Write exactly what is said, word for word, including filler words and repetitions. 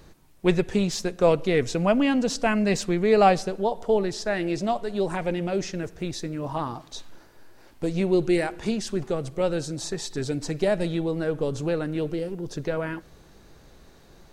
with the peace that God gives. And when we understand this, we realize that what Paul is saying is not that you'll have an emotion of peace in your heart, but you will be at peace with God's brothers and sisters, and together you will know God's will, and you'll be able to go out